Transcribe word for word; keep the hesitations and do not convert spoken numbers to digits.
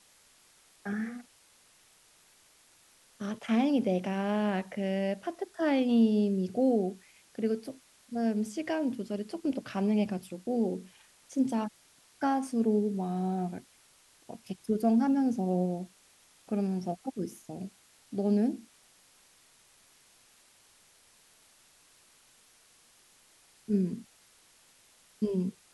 아. 아, 다행히 내가 그 파트타임이고 그리고 조금 시간 조절이 조금 더 가능해가지고 진짜 가수로 막 이렇게 조정하면서 그러면서 하고 있어. 너는? 응, 응.